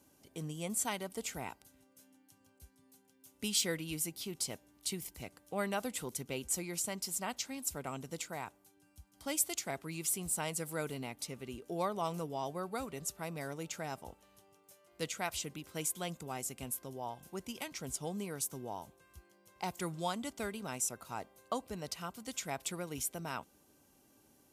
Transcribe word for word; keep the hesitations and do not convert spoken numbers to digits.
in the inside of the trap. Be sure to use a Q-tip, toothpick, or another tool to bait so your scent is not transferred onto the trap. Place the trap where you've seen signs of rodent activity or along the wall where rodents primarily travel. The trap should be placed lengthwise against the wall, with the entrance hole nearest the wall. After one to thirty mice are caught, open the top of the trap to release them out.